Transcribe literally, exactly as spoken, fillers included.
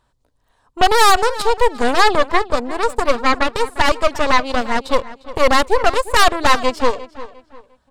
મને આનંદ છે કે ઘણા લોકો તંદુરસ્ત રહેવા માટે સાયકલ ચલાવી રહ્યા છે. તેનાથી મને સારું લાગે છે.